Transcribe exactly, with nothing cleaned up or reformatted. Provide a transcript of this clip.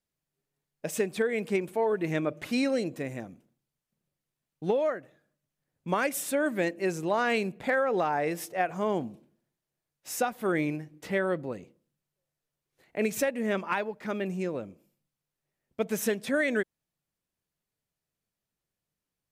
A centurion came forward to him, appealing to him. Lord, my servant is lying paralyzed at home, suffering terribly. And he said to him, I will come and heal him. But the centurion